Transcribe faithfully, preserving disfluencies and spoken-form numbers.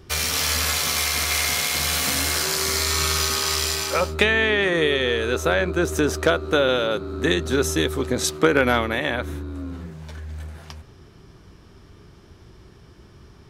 Okay, the scientist has cut the ditch. Let's see if we can split it now in half.